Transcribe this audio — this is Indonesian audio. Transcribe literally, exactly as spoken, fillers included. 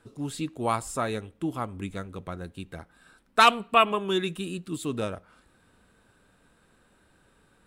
eksekusi kuasa yang Tuhan berikan kepada kita. Tanpa memiliki itu, saudara,